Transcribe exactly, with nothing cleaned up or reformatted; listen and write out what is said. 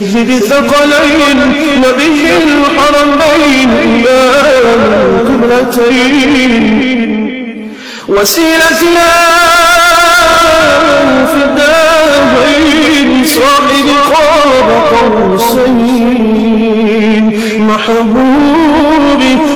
مسجد الثقلين نبي الحرمين إمام القبلتين وسيلتنا في الدارين صاحب قاب قوسين محبوب